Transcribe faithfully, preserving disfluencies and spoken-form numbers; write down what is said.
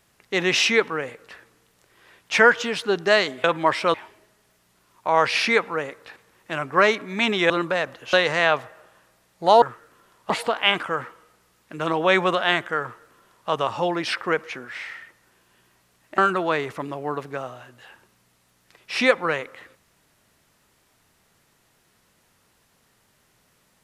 It is shipwrecked. Churches today of them are, so, are shipwrecked, and a great many of them Baptists. They have lost the anchor and done away with the anchor of the Holy Scriptures, and turned away from the Word of God. Shipwreck.